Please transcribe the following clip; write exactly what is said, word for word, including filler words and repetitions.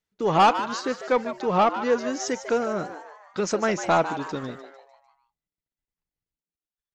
Muito rápido, você fica muito rápido e às vezes você can... cansa mais rápido também.